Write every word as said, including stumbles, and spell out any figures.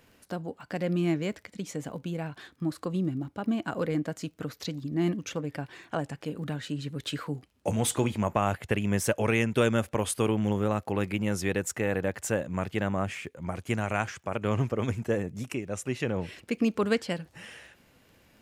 Ústavu Akademie věd, který se zaobírá mozkovými mapami a orientací v prostředí nejen u člověka, ale taky u dalších živočichů. O mozkových mapách, kterými se orientujeme v prostoru, mluvila kolegyně z vědecké redakce Martina Máš, Martina Ráš, pardon, promiňte, díky, naslyšenou. Pěkný podvečer.